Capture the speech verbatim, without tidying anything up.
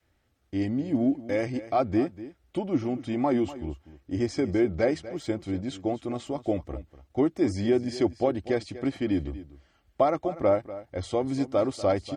M U R A D, tudo junto em maiúsculo, e receber dez por cento de desconto na sua compra, cortesia de seu podcast preferido. Para comprar, é só visitar o site